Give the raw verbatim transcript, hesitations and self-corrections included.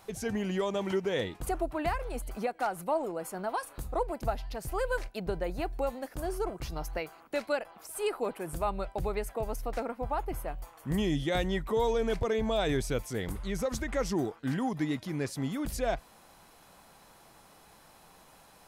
мільйонам людей. Ця популярність, яка звалилася на вас, робить вас щасливим і додає певних незручностей. Тепер всі хочуть з вами обов'язково сфотографуватися? Ні, я ніколи не переймаюся цим. І завжди кажу, люди, які не сміються,